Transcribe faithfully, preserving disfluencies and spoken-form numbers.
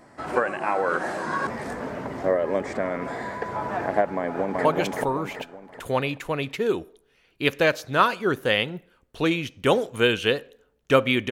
for an hour. All right, lunchtime. I have my one. August first, twenty twenty-two. If that's not your thing, please don't visit w w w